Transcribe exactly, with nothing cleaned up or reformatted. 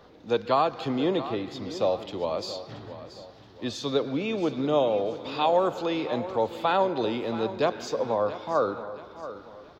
that God communicates himself to us is so that we would know powerfully and profoundly in the depths of our heart